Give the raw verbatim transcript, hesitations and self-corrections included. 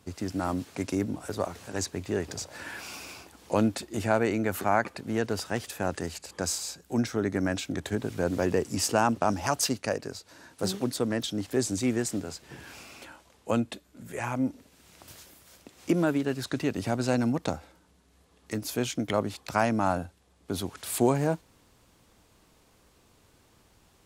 diesen Namen gegeben, also respektiere ich das. Und ich habe ihn gefragt, wie er das rechtfertigt, dass unschuldige Menschen getötet werden, weil der Islam Barmherzigkeit ist, was mhm. unsere Menschen nicht wissen. Sie wissen das. Und wir haben immer wieder diskutiert. Ich habe seine Mutter inzwischen, glaube ich, dreimal besucht. Vorher